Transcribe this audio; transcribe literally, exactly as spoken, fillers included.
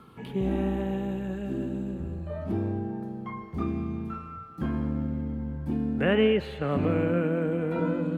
Many summers